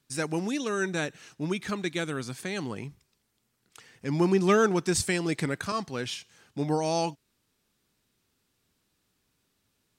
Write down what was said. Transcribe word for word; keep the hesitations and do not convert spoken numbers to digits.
is that when we learn that when we come together as a family, and when we learn what this family can accomplish, when we're all